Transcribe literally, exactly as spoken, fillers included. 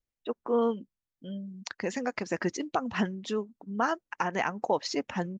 조금 음, 그 생각해 보세요. 그 찐빵 반죽만 안에 앙코 없이 반